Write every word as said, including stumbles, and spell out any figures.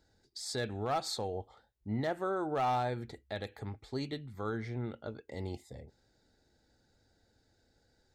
said Russell never arrived at a completed version of anything.